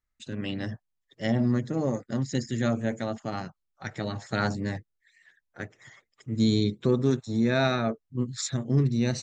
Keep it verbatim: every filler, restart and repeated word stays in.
também, né? É muito. Eu não sei se tu já ouviu aquela, fa- aquela frase, né? A- De todo dia, um um dia